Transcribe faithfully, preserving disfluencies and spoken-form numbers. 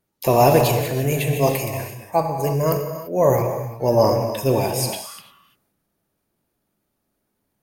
The lava came from an ancient volcano, probably Mount Waro, Wolong, to the west.